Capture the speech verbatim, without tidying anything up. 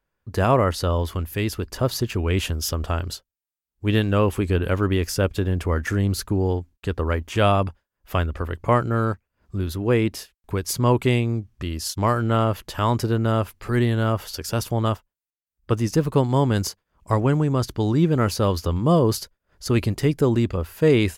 doubt ourselves when faced with tough situations sometimes. We didn't know if we could ever be accepted into our dream school, get the right job, find the perfect partner, lose weight, quit smoking, be smart enough, talented enough, pretty enough, successful enough. But these difficult moments are when we must believe in ourselves the most so we can take the leap of faith